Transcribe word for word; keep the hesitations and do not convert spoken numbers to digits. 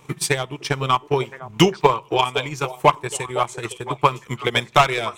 să-i aducem înapoi după o analiză foarte serioasă, este după implementarea